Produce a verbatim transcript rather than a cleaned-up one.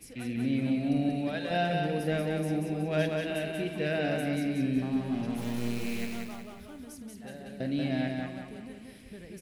ولا هدى ولا كتاب منير.